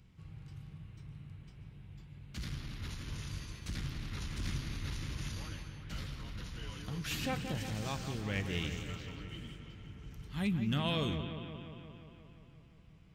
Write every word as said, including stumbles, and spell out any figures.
Oh, shut the hell up already. I know.